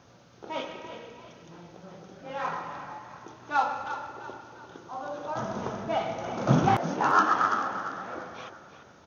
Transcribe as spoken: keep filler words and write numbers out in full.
Hey, get out. Go. All those cards? Okay. Yes.